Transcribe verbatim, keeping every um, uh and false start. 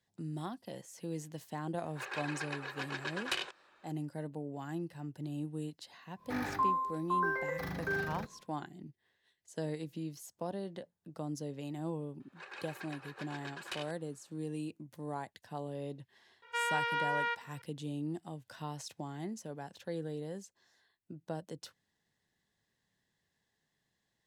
Marcus, who is the founder of Gonzo Vino, an incredible wine company which happens to be bringing back the cask wine. So if you've spotted Gonzo Vino, definitely keep an eye out for it. It's really bright coloured, psychedelic packaging of cask wine, so about three litres. But the t-